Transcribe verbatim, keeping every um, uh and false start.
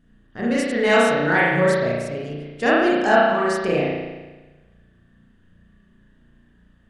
I'm Mister Nelson, riding horseback, said he, jumping up on a stand.